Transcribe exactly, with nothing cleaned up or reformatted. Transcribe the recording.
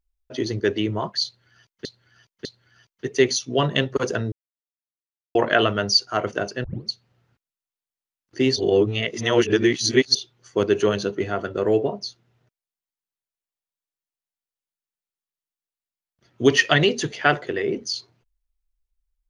using the D MUX. It takes one input and four elements out of that input. These for the joints that we have in the robot, which I need to calculate